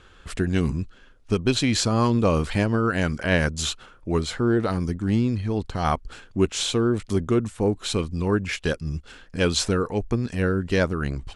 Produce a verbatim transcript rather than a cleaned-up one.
Afternoon, the busy sound of hammer and adze was heard on the green hilltop which served the good folks of Nordstetten as their open-air gathering